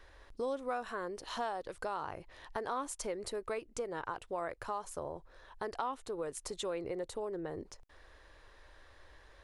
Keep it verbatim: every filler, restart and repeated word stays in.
Lord Rohand heard of Guy, and asked him to a great dinner at Warwick Castle, and afterwards to join in a tournament.